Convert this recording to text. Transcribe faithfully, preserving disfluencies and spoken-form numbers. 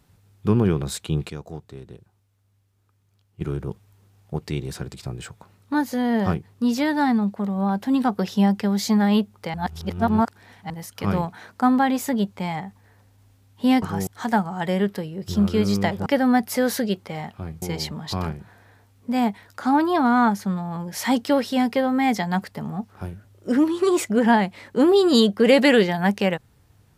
どのようなスキンケア工程でいろいろお手入れされてきたんでしょうか。まず、はい、にじゅう代の頃はとにかく日焼けをしないってなってたんですけど、はい、頑張りすぎて日焼け肌が荒れるという緊急事態がけどまあ強すぎて発生しました、はい、で顔にはその最強日焼け止めじゃなくても、はい、海にぐらい海に行くレベルじゃなければ